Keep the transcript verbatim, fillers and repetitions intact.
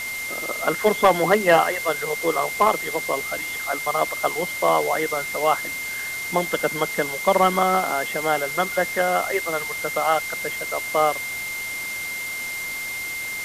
الفرصة مهيئة أيضا لهطول أمطار في فصل الخريف على المناطق الوسطى وأيضا سواحل منطقة مكة المكرمة شمال المملكة. أيضا المرتفعات قد تشهد أمطار